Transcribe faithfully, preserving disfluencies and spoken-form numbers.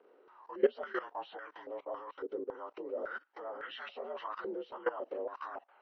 Hoy he salido a pasear con dos grados de temperatura, ¿eh? Pero a ver si estos dos agentes salen a trabajar.